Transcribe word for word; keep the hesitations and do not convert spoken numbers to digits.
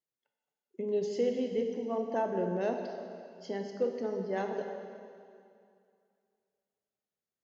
Une série d'épouvantables meurtres tient Scotland Yard.